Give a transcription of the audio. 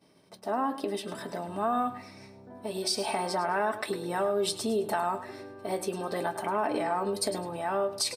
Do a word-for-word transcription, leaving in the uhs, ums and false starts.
شفتا كيفاش مخدومه، هي شي حاجه راقيه وجديده. هذه موديلات رائعه متنوعه